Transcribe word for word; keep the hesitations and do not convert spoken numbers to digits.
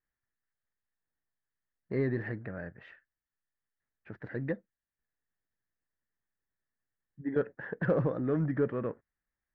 هي دي الحجه بقى يا باشا. شفت الحجه؟ دي جر... قال لهم دي جرارات.